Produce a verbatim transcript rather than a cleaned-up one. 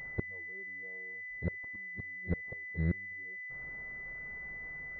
There's no radio, no T V, no social media.